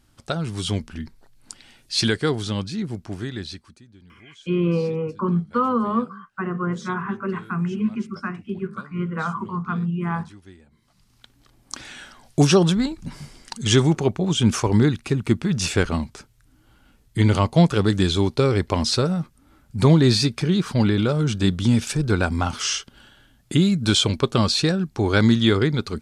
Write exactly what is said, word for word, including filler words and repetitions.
vous ont plu. Si le cœur vous en dit, vous pouvez les écouter de nouveau. Eh, con todo, para poder trabajar con las familias, que tú sabes que yo trabajo con familias. Aujourd'hui, je vous propose une formule quelque peu différente. Une rencontre avec des auteurs et penseurs dont les écrits font l'éloge des bienfaits de la marche et de son potentiel pour améliorer notre